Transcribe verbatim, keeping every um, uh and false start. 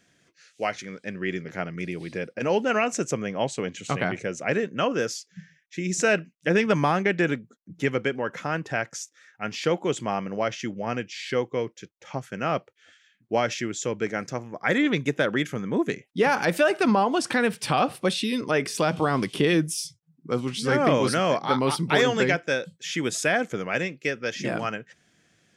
watching and reading the kind of media we did. And Old Man Ron said something also interesting okay. because I didn't know this. She said, I think the manga did a, give a bit more context on Shoko's mom and why she wanted Shoko to toughen up, why she was so big on tough. I didn't even get that read from the movie. Yeah, I feel like the mom was kind of tough, but she didn't like slap around the kids. Which is, no, I think was no, the most important I only thing. got that she was sad for them. I didn't get that she yeah. wanted.